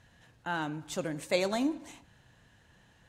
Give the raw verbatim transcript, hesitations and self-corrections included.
um, children failing,